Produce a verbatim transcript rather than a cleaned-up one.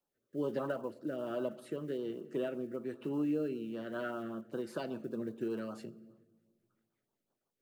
pude tener la, la, la opción de crear mi propio estudio y hará tres años que tengo el estudio de grabación.